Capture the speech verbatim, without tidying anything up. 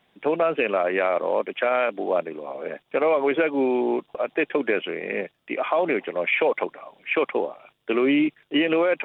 ထုံးတမ်းစဉ်လာရတော့တခြားဘူကနေလို့ပါပဲကျွန်တော်ကငွေစက်ကူအတစ်ထုတ်တယ်ဆိုရင်ဒီအဟောင်းတွေကိုကျွန်တော် short ထုတ်တာ short ထုတ်ရတာဒီလိုကြီးအရင်လိုပဲ